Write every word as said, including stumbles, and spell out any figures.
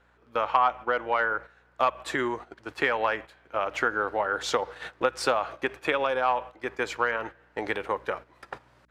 the hot red wire up to the taillight uh, trigger wire. So let's uh, get the taillight out, get this ran, and get it hooked up.